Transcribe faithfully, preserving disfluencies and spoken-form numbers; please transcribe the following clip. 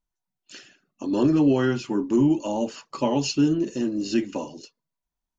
Among the warriors were Bu, Alf, Karlsevne and Sigvald.